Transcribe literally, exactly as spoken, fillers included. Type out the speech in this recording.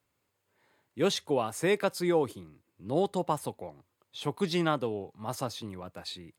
よしこは生活用品、ノートパソコン、食事などをマサシに渡し、